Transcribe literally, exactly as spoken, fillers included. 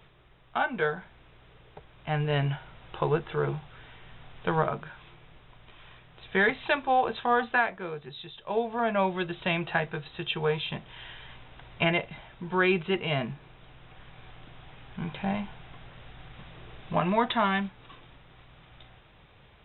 under and then pull it through the rug. It's very simple as far as that goes. It's just over and over the same type of situation. And it braids it in. Okay? One more time.